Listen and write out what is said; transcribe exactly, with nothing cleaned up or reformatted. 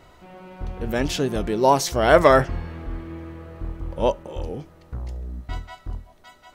Eventually they'll be lost forever. Uh-oh.